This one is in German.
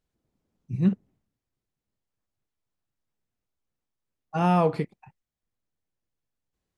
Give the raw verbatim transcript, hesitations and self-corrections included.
Mhm. Ah, okay.